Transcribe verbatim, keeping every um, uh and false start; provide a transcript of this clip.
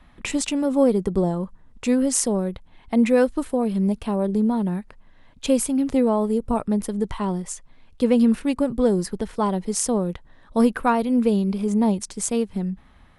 Tristram avoided the blow, drew his sword, and drove before him the cowardly monarch, chasing him through all the apartments of the palace, giving him frequent blows with the flat of his sword, while he cried in vain to his knights to save him.